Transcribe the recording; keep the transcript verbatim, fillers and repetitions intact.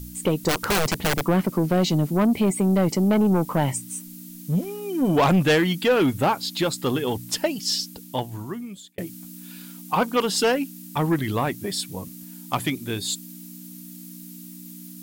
Escape dot com to play the graphical version of One Piercing Note and many more quests. Ooh, and there you go. That's just a little taste of RuneScape. I've got to say, I really like this one. I think there's